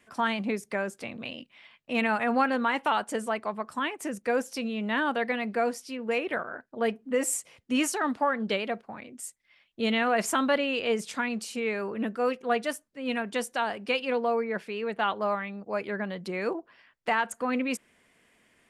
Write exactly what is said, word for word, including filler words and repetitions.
client who's ghosting me, you know, and one of my thoughts is like, if a client is ghosting you now, they're going to ghost you later. Like this, these are important data points. You know, if somebody is trying to negotiate, like just, you know, just uh, get you to lower your fee without lowering what you're going to do, that's going to be